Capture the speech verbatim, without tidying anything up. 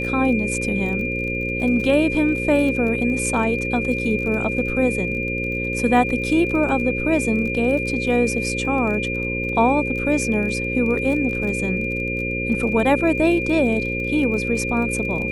kindness to him, and gave him favor in the sight of the keeper of the prison, so that the keeper of the prison gave to Joseph's charge all the prisoners who were in the prison, and for whatever they did, he was responsible.